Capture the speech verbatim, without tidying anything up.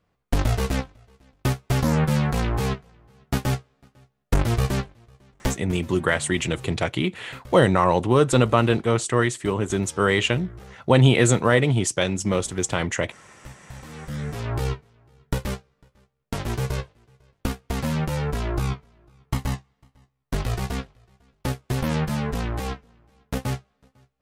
In the bluegrass region of Kentucky, where gnarled woods and abundant ghost stories fuel his inspiration. When he isn't writing, he spends most of his time trekking.